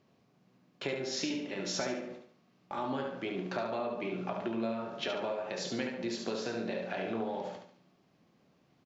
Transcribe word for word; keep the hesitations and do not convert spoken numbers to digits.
Ken Seet and Syed Ahmad bin Kaaba bin Abdullah Jabbar has met this person that I know of.